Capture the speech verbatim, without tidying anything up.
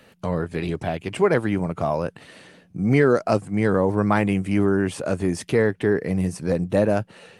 or video package, whatever you want to call it, Mirror of Miro, reminding viewers of his character and his vendetta.